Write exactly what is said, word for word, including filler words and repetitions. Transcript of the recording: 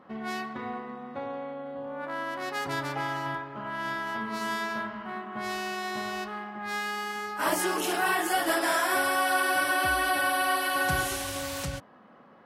از اون که بر زدنم